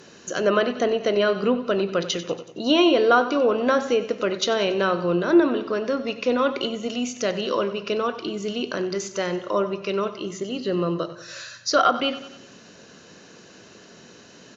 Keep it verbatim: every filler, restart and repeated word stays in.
அந்த மாதிரி தனித்தனியாக குரூப் பண்ணி படிச்சிருப்போம். ஏன் எல்லாத்தையும் ஒன்றா சேர்த்து படித்தா என்ன ஆகும்னா நம்மளுக்கு வந்து we cannot easily study or we cannot easily understand or we cannot easily remember. So அப்படி